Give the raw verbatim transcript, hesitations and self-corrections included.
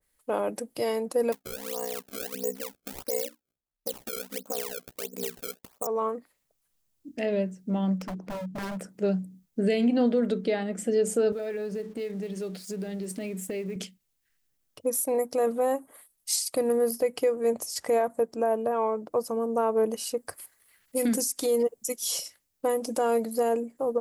Artık yani telefonla yapılabilecek bir şey. Kesinlikle para götürebilecek falan. Evet, mantıklı, mantıklı. Zengin olurduk yani kısacası böyle özetleyebiliriz otuz yıl öncesine gitseydik. Kesinlikle ve işte günümüzdeki vintage kıyafetlerle o, o zaman daha böyle şık vintage giyinirdik. Bence daha güzel